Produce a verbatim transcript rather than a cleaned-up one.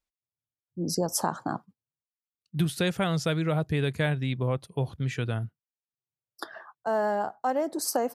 زیاد سخت نبود. دوستای فرانسوی راحت پیدا کردی باهات اخت میشدن؟ آره دوستای